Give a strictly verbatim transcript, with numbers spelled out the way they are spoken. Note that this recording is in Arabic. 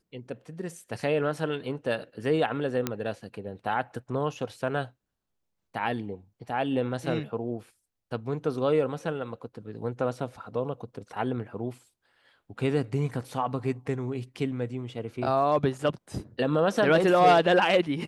انت بتدرس، تخيل مثلا انت زي عامله زي المدرسه كده، انت قعدت اتناشر سنه تعلم تتعلم مثلا امم. الحروف. طب وانت صغير مثلا لما كنت ب... وانت مثلا في حضانه كنت بتتعلم الحروف وكده، الدنيا كانت صعبه جدا، وايه الكلمه دي ومش عارف ايه. اه بالظبط. لما مثلا دلوقتي بقيت اللي هو في ده العادي.